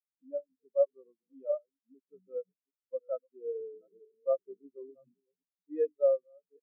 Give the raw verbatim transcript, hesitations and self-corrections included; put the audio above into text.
Ja sam se bardzo rozwija. Myślę, że wakacje bardzo dużo ludzi przyjeżdża